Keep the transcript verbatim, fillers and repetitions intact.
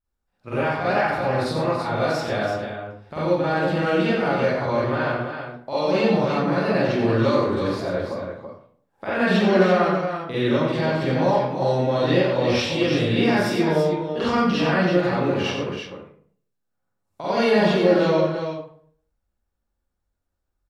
رهبر افغانستان را عوض کرد و با برکناری مقر کارمند آقای محمد نجیب الله رو داشت سر کار. و نجیب الله اعلام کرد که ما آماده آشتی ملی هستیم و میخوایم جنگ رو تمومش کنیم. آقای نجیب الله